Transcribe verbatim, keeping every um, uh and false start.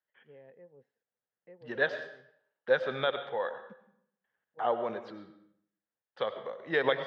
Yeah, it was it was Yeah, that's crazy. that's another part I What? wanted to talk about. Yeah, like you